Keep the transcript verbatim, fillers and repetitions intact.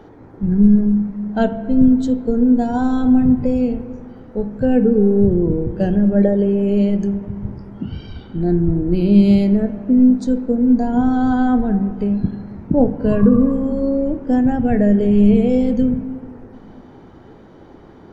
నన్ను అర్పించుకుందామంటే ఒక్కడు కనబడలేదు, నన్ను నేను అర్పించుకుందామంటే ఒక్కడు కనబడలేదు.